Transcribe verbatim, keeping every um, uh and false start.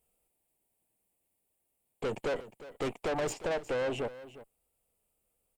Tem que ter, tem que ter uma estratégia.